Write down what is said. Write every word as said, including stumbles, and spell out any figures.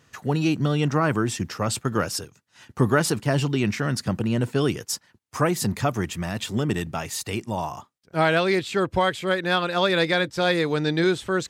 twenty-eight million drivers who trust Progressive. Progressive Casualty Insurance Company and Affiliates. Price and coverage match limited by state law. All right, Elliott Shore Parks right now. And, Elliott, I got to tell you, when the news first